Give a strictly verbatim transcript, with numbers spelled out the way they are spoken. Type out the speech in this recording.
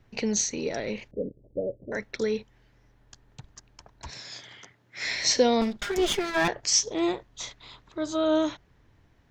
You can see I didn't spell it correctly. So I'm pretty sure that's it for the